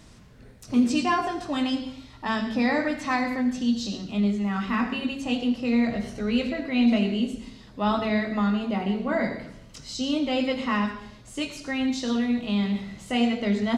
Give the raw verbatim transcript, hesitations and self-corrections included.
In two thousand twenty, um, Kara retired from teaching and is now happy to be taking care of three of her grandbabies while their mommy and daddy work. She and David have six grandchildren and say that there's nothing